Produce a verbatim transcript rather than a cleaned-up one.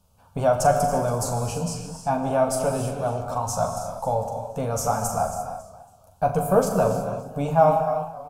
We have tactical level solutions, and we have strategic level concept called Data Science Lab. At the first level, we have